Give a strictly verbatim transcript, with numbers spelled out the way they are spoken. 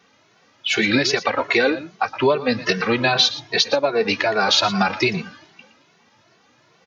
Su iglesia parroquial, actualmente en ruinas, estaba dedicada a San Martín.